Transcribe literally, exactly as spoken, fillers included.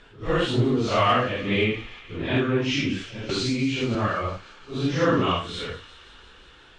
The person whom the Tsar had made commander-in-chief at the siege of Narva was a German officer.